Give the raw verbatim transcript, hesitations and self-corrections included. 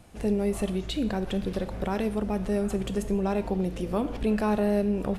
De noi servicii în cadrul Centrului de Recuperare, e vorba de un serviciu de stimulare cognitivă, prin care